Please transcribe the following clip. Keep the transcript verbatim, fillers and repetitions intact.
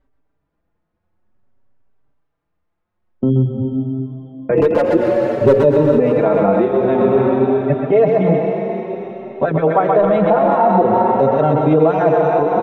Já tá tudo, já tá tudo bem, graças a Deus, né? É porque assim, mas meu pai também tá lá, pô. Tá tranquilo lá.